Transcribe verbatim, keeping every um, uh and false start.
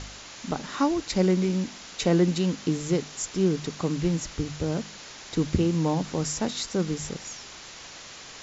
But how challenging, challenging is it still to convince people to pay more for such services?